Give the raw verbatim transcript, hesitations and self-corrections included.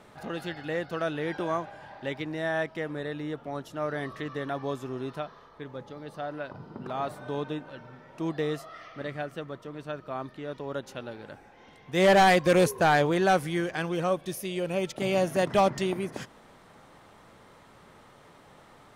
थोड़ी सी डिले, थोड़ा लेट हुआ हूँ, लेकिन यह है कि मेरे लिए पहुँचना और एंट्री देना बहुत ज़रूरी था। फिर बच्चों के साथ लास्ट दो दिन टू डेज़ मेरे ख्याल से बच्चों के साथ काम किया तो और अच्छा लग रहा है। Dear I Durustai, we love you and we hope to see you on H K S Z dot T V.